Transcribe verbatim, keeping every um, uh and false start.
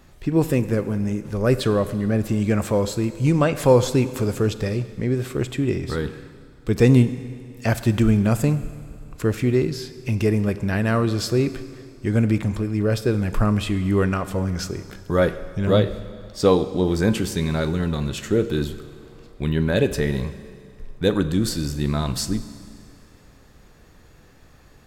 People think that when the, the lights are off and you're meditating, you're going to fall asleep. You might fall asleep for the first day, maybe the first two days. Right. But then you, after doing nothing for a few days and getting like nine hours of sleep, you're going to be completely rested, and I promise you, you are not falling asleep. Right, you know? Right. So what was interesting, and I learned on this trip, is when you're meditating, that reduces the amount of sleep